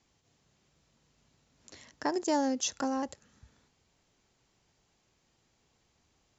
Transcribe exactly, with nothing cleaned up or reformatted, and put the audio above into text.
как делают шоколад